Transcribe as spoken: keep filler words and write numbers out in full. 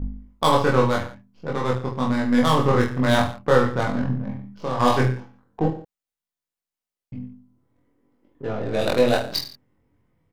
Aasedolle tota, niin, niin algoritmeja pöytään, niin, niin saadaan sitten. Joo, ja vielä, vielä